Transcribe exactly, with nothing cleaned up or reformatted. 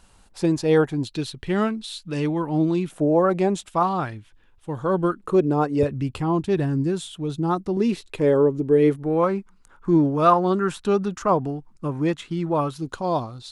Since Ayrton's disappearance, they were only four against five, for Herbert could not yet be counted, and this was not the least care of the brave boy, who well understood the trouble of which he was the cause.